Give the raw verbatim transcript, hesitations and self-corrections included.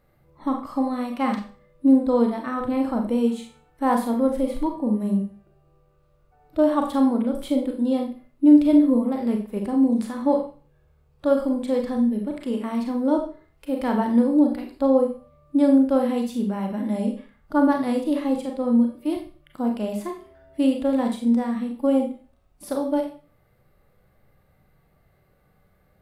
Hoặc không ai cả, nhưng tôi đã out ngay khỏi page và xóa luôn Facebook của mình. Tôi học trong một lớp chuyên tự nhiên, nhưng thiên hướng lại lệch về các môn xã hội. Tôi không chơi thân với bất kỳ ai trong lớp, kể cả bạn nữ ngồi cạnh tôi, nhưng tôi hay chỉ bài bạn ấy, còn bạn ấy thì hay cho tôi mượn viết, coi ké sách vì tôi là chuyên gia hay quên. Dẫu vậy,